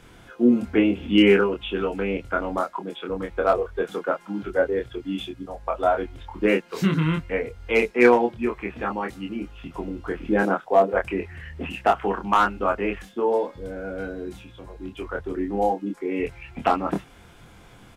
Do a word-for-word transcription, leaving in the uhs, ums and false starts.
un pensiero ce lo mettano, ma come ce lo metterà lo stesso Gattuso che adesso dice di non parlare di scudetto. Mm-hmm. è, è, è ovvio che siamo agli inizi, comunque sia una squadra che si sta formando adesso, eh, ci sono dei giocatori nuovi che stanno